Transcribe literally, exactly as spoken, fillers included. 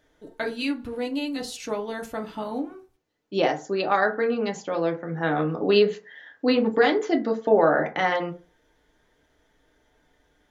Are you bringing a stroller from home? Yes, we are bringing a stroller from home. We've we've rented before, and